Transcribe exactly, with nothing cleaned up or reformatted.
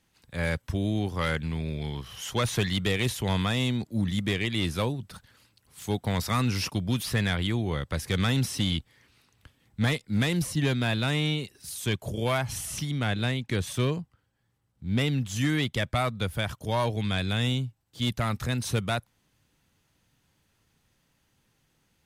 euh, pour euh, nous soit se libérer soi-même ou libérer les autres, faut qu'on se rende jusqu'au bout du scénario. Euh, parce que même si même, même si le malin se croit si malin que ça, même Dieu est capable de faire croire au malin qui est en train de se battre